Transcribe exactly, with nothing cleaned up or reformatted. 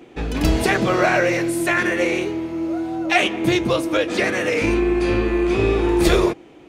Temporary insanity, eight people's virginity.